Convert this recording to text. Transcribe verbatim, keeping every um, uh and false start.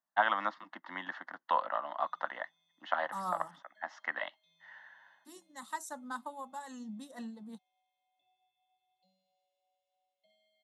أغلب الناس ممكن تميل لفكرة طائر أنا أكتر يعني، مش عارف الصراحة، آه بس أنا حاسس كده يعني. في حسب ما هو بقى البيئة اللي بي